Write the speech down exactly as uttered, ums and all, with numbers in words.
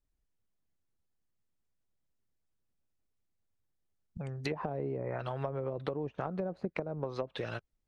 دي حقيقة، يعني هما ما بيقدروش، عندي نفس الكلام بالظبط يعني.